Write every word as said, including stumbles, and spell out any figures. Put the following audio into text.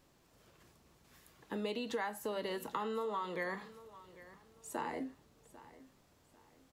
a midi dress, so it is on the longer side.